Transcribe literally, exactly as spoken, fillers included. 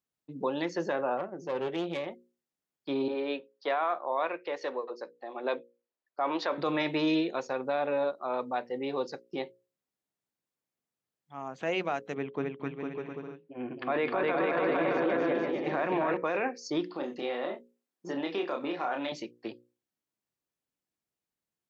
बोलने से ज़्यादा ज़रूरी है कि क्या और कैसे बोल सकते हैं, मतलब कम शब्दों में भी असरदार अ, बातें भी हो सकती है। हाँ सही बात है, बिल्कुल बिल्कुल बिल्कुल बिल्कुल। हम्म, और एक और कविता है कि हर मोड़ पर सीख मिलती है, जिंदगी कभी हार नहीं सीखती।